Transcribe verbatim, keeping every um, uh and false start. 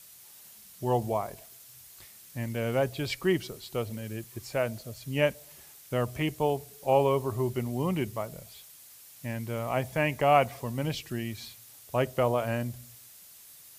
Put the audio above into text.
worldwide. And uh, that just grieves us, doesn't it? it? It saddens us. And yet, there are people all over who have been wounded by this. And uh, I thank God for ministries like Bella and